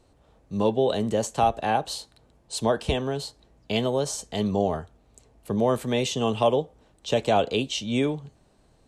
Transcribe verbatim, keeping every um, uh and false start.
mobile and desktop apps, smart cameras, analysts, and more. For more information on Hudl, check out H U